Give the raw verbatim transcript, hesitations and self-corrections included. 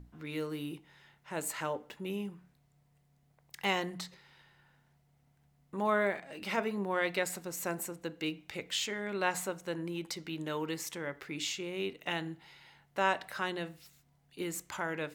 really has helped me. And more, having more, I guess, of a sense of the big picture, less of the need to be noticed or appreciate. And that kind of is part of